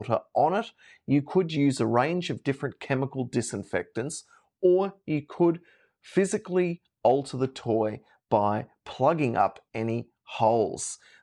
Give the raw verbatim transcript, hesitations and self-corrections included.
on it. You could use a range of different chemical disinfectants, or you could physically alter the toy by plugging up any holes.